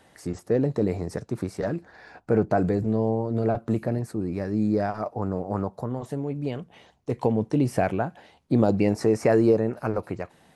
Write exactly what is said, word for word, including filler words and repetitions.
existe la inteligencia artificial, pero tal vez no, no la aplican en su día a día o no, o no conocen muy bien de cómo utilizarla y más bien se, se adhieren a lo que ya